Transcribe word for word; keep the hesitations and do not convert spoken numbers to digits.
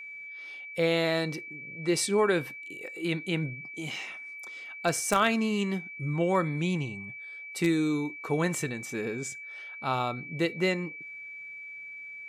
And this sort of in, in, assigning more meaning to coincidences um, that then